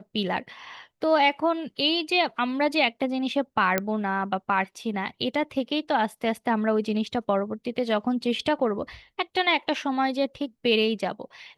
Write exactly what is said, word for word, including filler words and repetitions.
Pillar. তো এখন এই যে আমরা যে একটা জিনিসে পারবো না বা পারছি না, এটা থেকেই তো আস্তে আস্তে আমরা ওই জিনিসটা পরবর্তীতে যখন চেষ্টা করব, একটা না একটা সময় যে ঠিক পেরেই যাব।